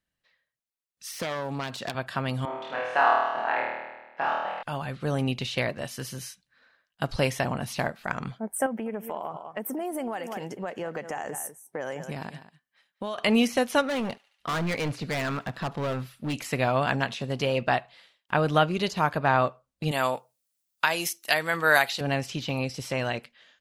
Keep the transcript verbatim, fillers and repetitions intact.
so much of a coming home to myself that I felt like, oh, I really need to share this. This is a place I want to start from. That's so beautiful. It's amazing what it can, what yoga does, really. Yeah. Well, and you said something on your Instagram a couple of weeks ago. I'm not sure the day, but I would love you to talk about, you know, I used, I remember actually when I was teaching, I used to say like,